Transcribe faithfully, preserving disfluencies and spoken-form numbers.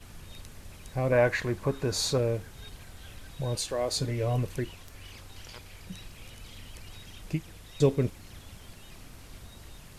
how to actually put this uh, monstrosity on the free. Keep it open.